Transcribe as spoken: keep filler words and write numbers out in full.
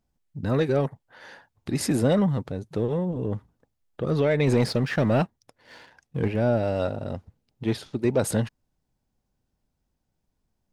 Não, legal. Precisando, rapaz. Tô, tô às ordens aí, só me chamar. Eu já, já estudei bastante.